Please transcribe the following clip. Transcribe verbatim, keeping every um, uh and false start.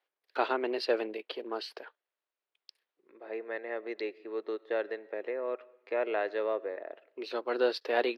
कहाँ? मैंने सेवन देखी है, मस्त है भाई। मैंने अभी देखी वो दो चार दिन पहले और क्या लाजवाब है यार, जबरदस्त है यार।